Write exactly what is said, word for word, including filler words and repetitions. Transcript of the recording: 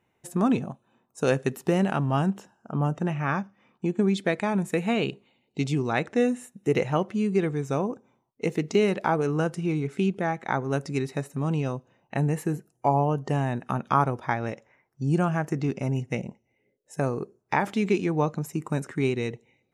testimonial. So if it's been a month, a month and a half, you can reach back out and say, hey, did you like this? Did it help you get a result? If it did, I would love to hear your feedback. I would love to get a testimonial. And this is all done on autopilot. You don't have to do anything. So after you get your welcome sequence created,